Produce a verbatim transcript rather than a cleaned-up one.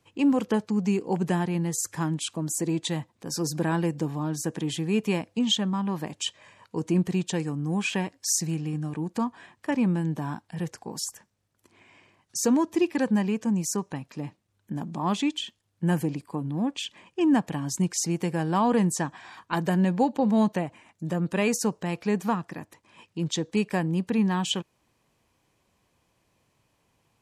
in morda tudi obdarjene s kančkom sreče, da so zbrale dovolj za preživetje in še malo več. O tem pričajo noše s svileno ruto, kar je menda redkost. Samo trikrat na leto niso pekle. Na Božič, na Veliko noč in na praznik svetega Lavrenca, a da ne bo pomote, dan prej so pekle dvakrat. In če peka ni prinašala